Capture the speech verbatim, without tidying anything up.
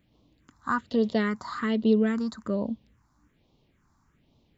After that, I'll be ready to go.